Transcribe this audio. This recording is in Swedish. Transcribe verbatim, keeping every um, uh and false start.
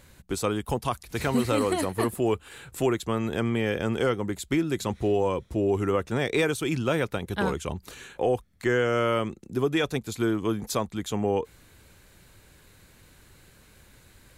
kontakter kan man säga då, liksom, för att få, få liksom en, en, en ögonblicksbild liksom, på, på hur det verkligen är. Är det så illa helt enkelt då? Ja. Liksom? Och eh, det var det jag tänkte skulle vara intressant liksom att